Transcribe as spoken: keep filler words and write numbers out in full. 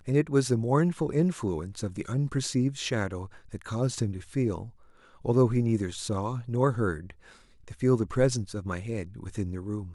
and it was the mournful influence of the unperceived shadow that caused him to feel, although he neither saw nor heard, to feel the presence of my head within the room.